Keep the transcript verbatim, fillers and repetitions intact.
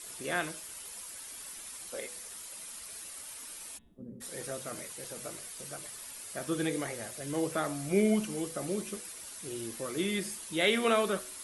piano. Pues, exactamente, exactamente, exactamente. Ya tú tienes que imaginar. A mí me gusta mucho, me gusta mucho. Y Police. Y hay una otra